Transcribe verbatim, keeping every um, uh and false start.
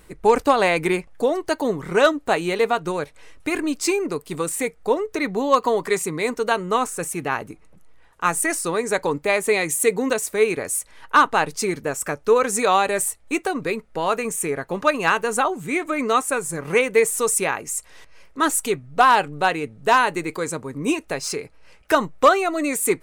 Porto Alegre conta com rampa e elevador, permitindo que você contribua com o crescimento da nossa cidade. As sessões acontecem às segundas-feiras, a partir das quatorze horas, e também podem ser acompanhadas ao vivo em nossas redes sociais. Mas que barbaridade de coisa bonita, che! Campanha Municipal